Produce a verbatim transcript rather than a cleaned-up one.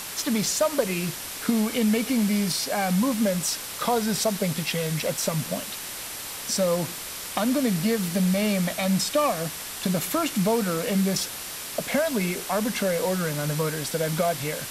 to be somebody who, in making these uh, movements, causes something to change at some point. So I'm going to give the name N star to the first voter in this apparently arbitrary ordering on the voters that I've got here.